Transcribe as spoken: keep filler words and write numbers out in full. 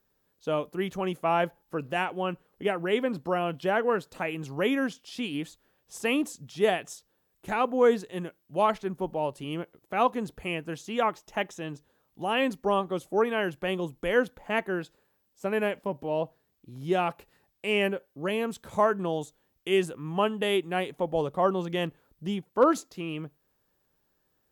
So three twenty-five for that one. We got Ravens, Browns, Jaguars, Titans, Raiders, Chiefs, Saints, Jets, Cowboys and Washington football team, Falcons, Panthers, Seahawks, Texans, Lions, Broncos, 49ers, Bengals, Bears, Packers, Sunday Night Football, yuck, and Rams, Cardinals is Monday Night Football. The Cardinals, again, the first team